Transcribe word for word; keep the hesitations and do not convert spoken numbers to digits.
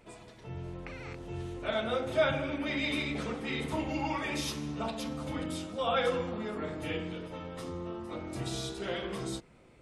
And again we could be foolish not to quit while we're ahead. A distance